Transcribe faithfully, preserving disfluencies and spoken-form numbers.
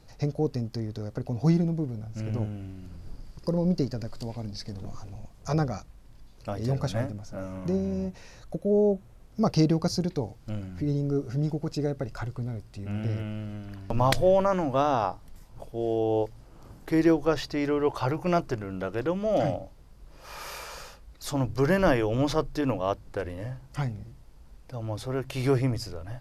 変更点というとやっぱりこのホイールの部分なんですけど、これも見ていただくと分かるんですけど、あの穴がよんかしょ開いてます。でここをまあ軽量化するとフィーリング、踏み心地がやっぱり軽くなるっていうので、魔法なのがこう軽量化していろいろ軽くなってるんだけども、はい、そのぶれない重さっていうのがあったりね、はい、だからもうそれは企業秘密だね。